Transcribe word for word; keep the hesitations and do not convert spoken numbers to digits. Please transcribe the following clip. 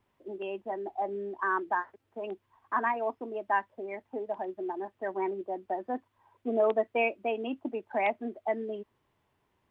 engage in, in um, that thing. And I also made that clear to the Housing Minister when he did visit, you know, that they, they need to be present in these